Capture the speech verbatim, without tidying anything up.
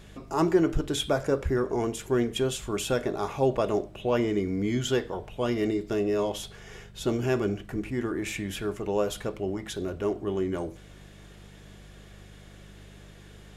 I'm going to put this back up here on screen just for a second. I hope I don't play any music or play anything else. So I'm having computer issues here for the last couple of weeks and I don't really know